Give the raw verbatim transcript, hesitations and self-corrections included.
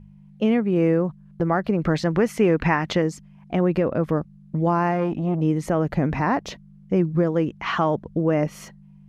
interview the marketing person with C O Patches, and we go over why you need a silicone patch. They really help with